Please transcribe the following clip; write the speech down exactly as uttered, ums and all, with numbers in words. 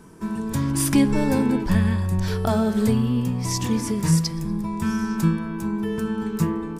Skip along the path of least resistance.